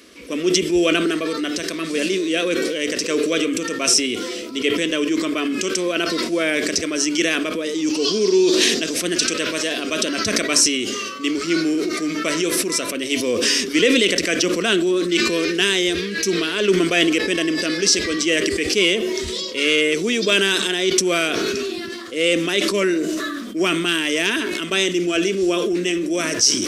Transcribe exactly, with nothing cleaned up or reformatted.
Kwa mujibu wa namna ambavyo tunataka mambo yawe katika ukuaji wa mtoto, basi ningependa ujue kwamba mtoto anapokuwa katika mazingira ambapo yuko huru na kufanya chochote ambacho anataka, basi ni muhimu kumpa hiyo fursa afanye hivyo. Vile vile katika jopo langu niko naye mtu maalum ambaye ningependa nimtambulishe kwa njia ya kipekee. E, huyu bwana anaitwa e, Michael Wamaya ambaye ni mwalimu wa unengwaji.